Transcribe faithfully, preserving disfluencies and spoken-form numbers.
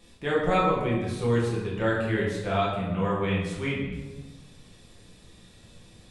They are probably the source of the dark-haired stock in Norway and Sweden.